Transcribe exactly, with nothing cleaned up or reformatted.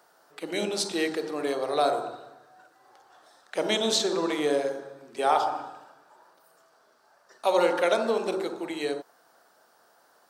communist இயக்கத்தினுடைய வரலாறு, கம்யூனிஸ்டுகளுடைய தியாகம், அவர்கள் கடந்து வந்திருக்கக்கூடிய